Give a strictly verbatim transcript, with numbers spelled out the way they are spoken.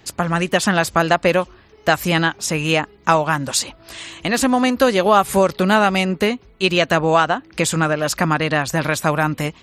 palmaditas en la espalda, pero Taciana seguía ahogándose. En ese momento llegó afortunadamente Iria Taboada, que es una de las camareras del restaurante,